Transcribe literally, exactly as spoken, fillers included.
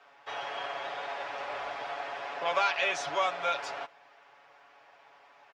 Well, that is one that